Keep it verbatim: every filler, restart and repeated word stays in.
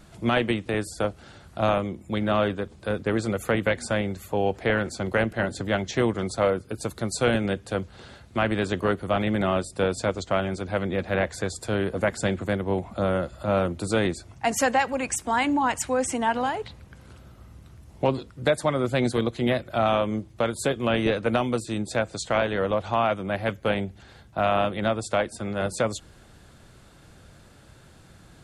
Maybe there's, uh, um, we know that uh, there isn't a free vaccine for parents and grandparents of young children, so it's of concern that um, maybe there's a group of unimmunised uh, South Australians that haven't yet had access to a vaccine-preventable uh, uh, disease. And so that would explain why it's worse in Adelaide? Well, that's one of the things we're looking at, um, but it's certainly uh, the numbers in South Australia are a lot higher than they have been uh, in other states, and uh, South Australia